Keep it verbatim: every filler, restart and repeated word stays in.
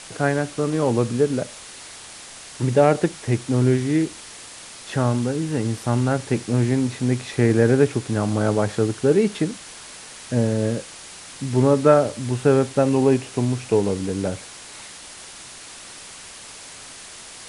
kaynaklanıyor olabilirler. Bir de artık teknoloji çağındayız ya, insanlar teknolojinin içindeki şeylere de çok inanmaya başladıkları için eee, buna da bu sebepten dolayı tutunmuş da olabilirler.